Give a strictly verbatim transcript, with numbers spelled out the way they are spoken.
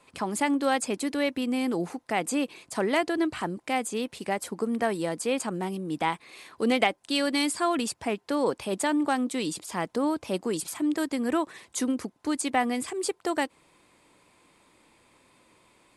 경상도와 제주도의 비는 오후까지, 전라도는 밤까지 비가 조금 더 이어질 전망입니다. 오늘 낮 기온은 서울 이십팔 도, 대전, 광주 이십사 도, 대구 이십삼 도 등으로 중북부 지방은 삼십 도 가까이